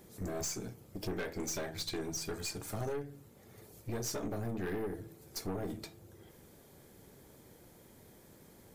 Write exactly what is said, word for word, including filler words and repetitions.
Mass, we came back in the sacristy and the server said, "Father, you got something behind your ear. It's white."